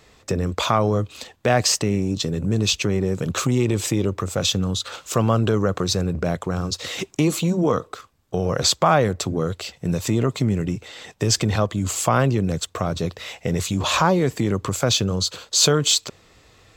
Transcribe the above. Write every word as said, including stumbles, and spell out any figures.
and empower backstage and administrative and creative theater professionals from underrepresented backgrounds. If you work or aspire to work in the theater community, this can help you find your next project. And if you hire theater professionals, search